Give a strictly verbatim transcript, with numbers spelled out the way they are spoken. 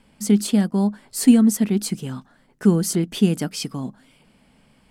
옷을 취하고 수염서를 죽여 그 옷을 피에 적시고